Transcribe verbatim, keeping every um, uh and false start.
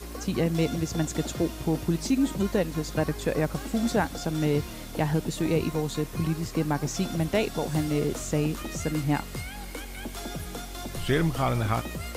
partier imellem, hvis man skal tro på Politikens uddannelsesredaktør Jakob Fuglsang, som øh, jeg havde besøg af i vores politiske magasin Mandat, hvor han øh, sagde sådan her. Socialdemokraterne har